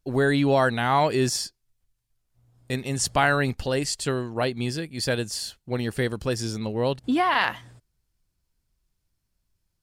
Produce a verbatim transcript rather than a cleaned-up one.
where you are now is an inspiring place to write music? You said it's one of your favorite places in the world. Yeah.